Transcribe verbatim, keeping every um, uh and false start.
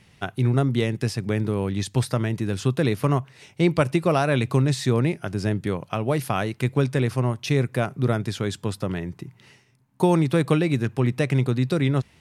in un ambiente seguendo gli spostamenti del suo telefono e in particolare le connessioni, ad esempio al wifi, che quel telefono cerca durante i suoi spostamenti. Con i tuoi colleghi del Politecnico di Torino